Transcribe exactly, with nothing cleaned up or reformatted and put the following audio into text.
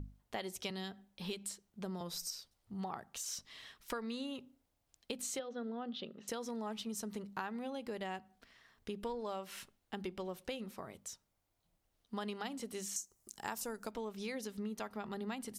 that is gonna hit the most marks. For me, it's sales and launching. Sales and launching is something I'm really good at. People love, and people love paying for it. Money mindset is, after a couple of years of me talking about money mindset,